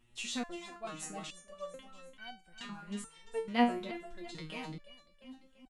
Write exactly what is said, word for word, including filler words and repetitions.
Trisha had once mentioned the word advertise, but never did approach it again.